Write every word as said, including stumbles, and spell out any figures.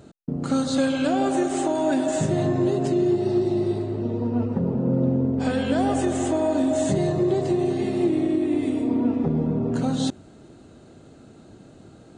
Cause I love you for infinity. I love you for infinity. Cause